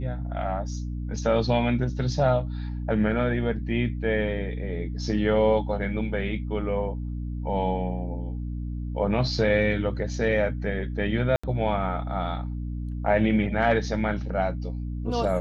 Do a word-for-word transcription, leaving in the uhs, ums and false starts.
has estado sumamente estresado, al menos divertirte, eh, qué sé yo, corriendo un vehículo o, o no sé, lo que sea, te, te ayuda como a, a, a eliminar ese mal rato, tú No, sabes.